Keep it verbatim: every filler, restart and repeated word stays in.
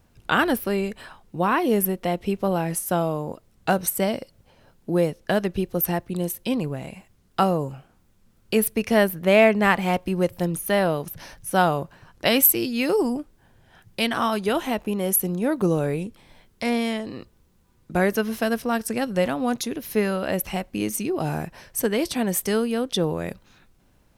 Honestly, why is it that people are so upset with other people's happiness anyway? Oh, it's because they're not happy with themselves. So they see you in all your happiness and your glory, and birds of a feather flock together. They don't want you to feel as happy as you are. So they're trying to steal your joy.